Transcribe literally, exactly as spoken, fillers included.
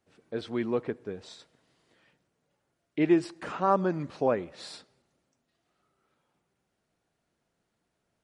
as we look at this. It is commonplace